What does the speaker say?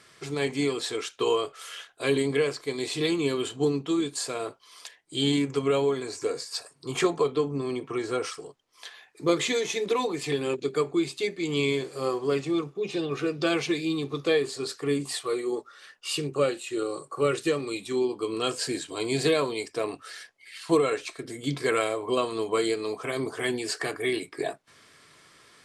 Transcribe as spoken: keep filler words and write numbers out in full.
надеялся, что ленинградское население взбунтуется и добровольно сдастся. Ничего подобного не произошло. Вообще очень трогательно, до какой степени Владимир Путин уже даже и не пытается скрыть свою симпатию к вождям и идеологам нацизма. А не зря у них там фуражечка-то Гитлера в главном военном храме хранится как реликвия.